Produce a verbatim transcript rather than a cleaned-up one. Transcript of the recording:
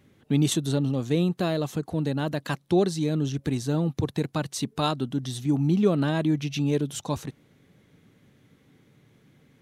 No início dos anos noventa, ela foi condenada a quatorze anos de prisão por ter participado do desvio milionário de dinheiro dos cofres